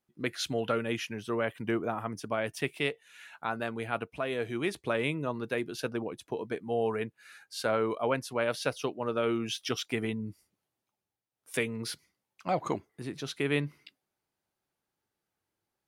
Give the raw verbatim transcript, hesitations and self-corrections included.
make a small donation. Is there a way I can do it without having to buy a ticket? And then we had a player who is playing on the day but said they wanted to put a bit more in. So I went away. I've set up one of those Just Giving things. Oh, cool. Is it Just Giving?